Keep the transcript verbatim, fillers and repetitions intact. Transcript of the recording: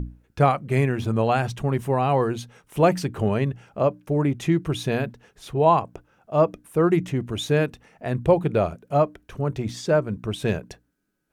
Top gainers in the last twenty-four hours, Flexicoin up forty-two percent, Swap up thirty-two percent, and Polkadot up twenty-seven percent.